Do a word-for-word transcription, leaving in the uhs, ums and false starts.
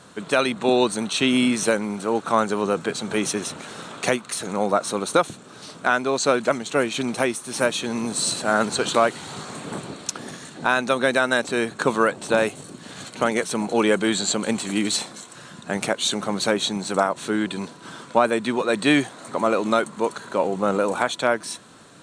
with deli boards and cheese and all kinds of other bits and pieces, cakes and all that sort of stuff, and also demonstration taster sessions and such like. And I'm going down there to cover it today, try and get some audio booze and some interviews and catch some conversations about food and why they do what they do. I've got my little notebook, got all my little hashtags.